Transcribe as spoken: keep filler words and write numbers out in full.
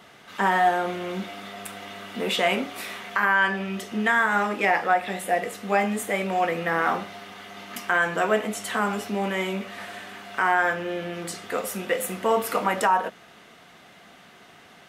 um, no shame. And now, yeah, like I said, it's Wednesday morning now, and I went into town this morning and got some bits and bobs, got my dad